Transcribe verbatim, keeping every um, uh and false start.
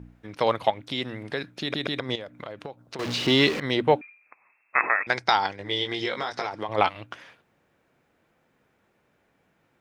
โซนของกินก็ที่ที่ที่มีแบบไอ้พวกซูชิมีพวกต่างๆเนี่ยมีมีเยอะมากตลาดวังหลัง